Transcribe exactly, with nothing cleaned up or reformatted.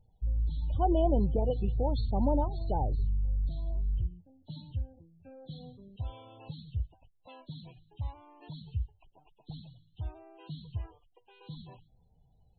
Come in and get it before someone else does.